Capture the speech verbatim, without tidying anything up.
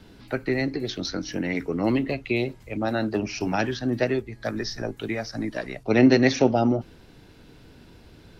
pertinentes, que son sanciones económicas que emanan de un sumario sanitario que establece la autoridad sanitaria. Por ende, en eso vamos